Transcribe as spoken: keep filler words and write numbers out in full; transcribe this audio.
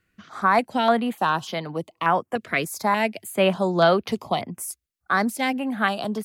High quality fashion without the price tag. Say hello to Quince. I'm snagging high-end